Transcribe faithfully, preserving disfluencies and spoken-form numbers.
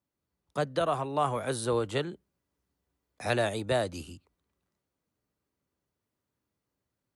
قدرها الله عز وجل على عباده.